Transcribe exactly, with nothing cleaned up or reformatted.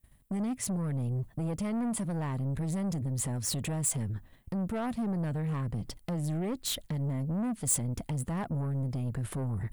The next morning, the attendants of Aladdin presented themselves to dress him, and brought him another habit, as rich and magnificent as that worn the day before.